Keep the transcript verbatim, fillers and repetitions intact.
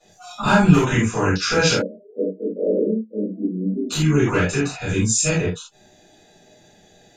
I'm looking for a treasure, said the boy, and he immediately regretted having said it.